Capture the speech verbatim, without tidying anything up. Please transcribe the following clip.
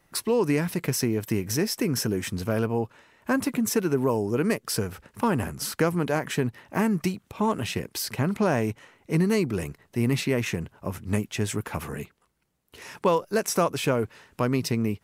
explore the efficacy of the existing solutions available, and to consider the role that a mix of finance, government action, and deep partnerships can play in enabling the initiation of nature's recovery. Well, let's start the show by meeting the